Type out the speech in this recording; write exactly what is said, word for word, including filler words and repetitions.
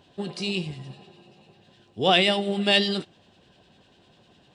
ويوم القيامة